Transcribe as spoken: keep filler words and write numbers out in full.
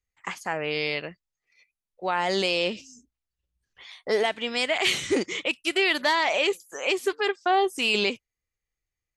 a saber cuál es. La primera, es que de verdad es es súper fácil.